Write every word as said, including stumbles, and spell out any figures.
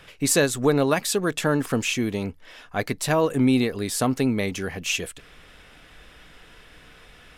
He says, when Alexa returned from shooting, I could tell immediately something major had shifted.